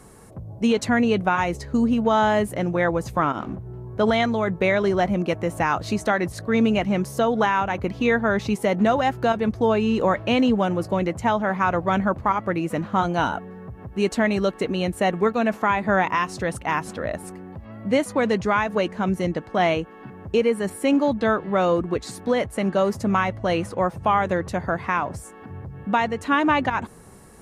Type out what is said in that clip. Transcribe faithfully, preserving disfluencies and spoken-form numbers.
The attorney advised who he was and where was from. The landlord barely let him get this out. She started screaming at him so loud I could hear her. She said no F Gov employee or anyone was going to tell her how to run her properties and hung up. The attorney looked at me and said, we're going to fry her a asterisk asterisk. This where the driveway comes into play. It is a single dirt road which splits and goes to my place or farther to her house. By the time I got